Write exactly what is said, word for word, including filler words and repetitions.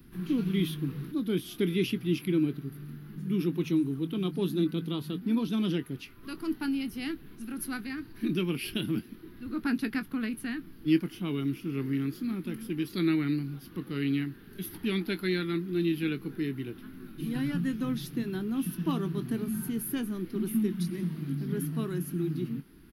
Тут blisko, no to jest czterdzieści pięć kilometrów. Dużo pociągów, bo to na Poznań ta trasa, nie można narzekać. Dokąd pan jedzie z Wrocławia? Do Warszawy. Długo pan czeka w kolejce? Nie patrzałem, szczerze mówiąc, no tak sobie stanąłem spokojnie. Jest piątek, a ja na, na niedzielę kupuję bilet. Ja jadę do Olsztyna, no sporo, bo teraz jest sezon turystyczny, także sporo jest ludzi.